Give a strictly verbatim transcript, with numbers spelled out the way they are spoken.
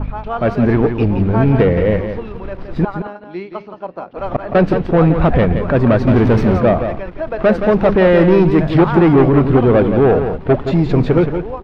말씀드리고 있는데 프란츠 폰타펜까지 말씀드리지 않습니까? 프란츠 폰타펜이 이제 기업들의 요구를 들어줘가지고 복지 정책을